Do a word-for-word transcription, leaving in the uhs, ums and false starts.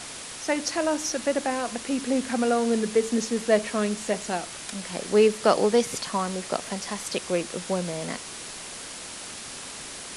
So tell us a bit about the people who come along and the businesses they're trying to set up. Okay, we've got, well this time we've got a fantastic group of women